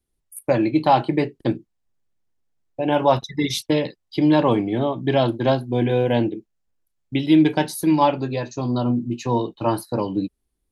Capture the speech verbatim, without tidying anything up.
Süper Lig'i takip ettim. Fenerbahçe'de işte kimler oynuyor biraz biraz böyle öğrendim. Bildiğim birkaç isim vardı. Gerçi onların birçoğu transfer oldu.